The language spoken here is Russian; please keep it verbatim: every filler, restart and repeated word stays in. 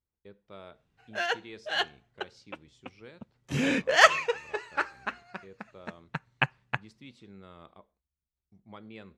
Это интересный, красивый сюжет. Это действительно момент